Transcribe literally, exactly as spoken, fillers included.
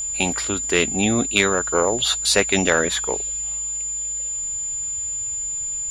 include the New Era Girls Secondary School.